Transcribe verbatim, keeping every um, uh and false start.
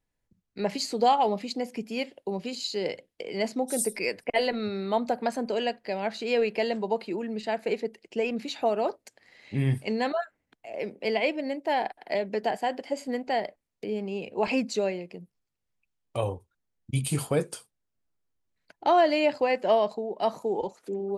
ما فيش صداع وما فيش ناس كتير وما فيش ناس ممكن تك... تكلم مامتك مثلا تقول لك ما اعرفش ايه، ويكلم باباك يقول مش عارفه ايه، فتلاقي ما فيش حوارات. امم. انما العيب ان انت بتاع ساعات بتحس ان انت يعني وحيد شويه كده. اه. ليكي اخوات؟ اه ليا اخوات، اه اخو اخ واخت